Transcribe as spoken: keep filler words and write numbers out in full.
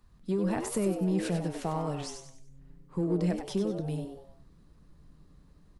You have saved me from the fallers, who would have killed me.